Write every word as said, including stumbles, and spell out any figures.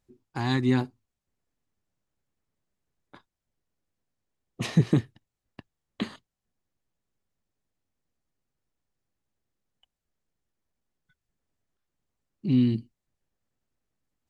عادي يعني. امم